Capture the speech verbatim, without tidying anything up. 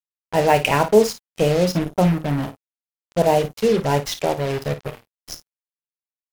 I like apples, pears, and pomegranates, but I do like strawberries or grapes.